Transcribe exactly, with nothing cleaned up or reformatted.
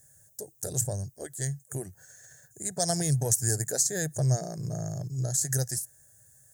Τέλος πάντων, οκ, okay, cool. Είπα να μην μπω στη διαδικασία, είπα να, να, να συγκρατήσω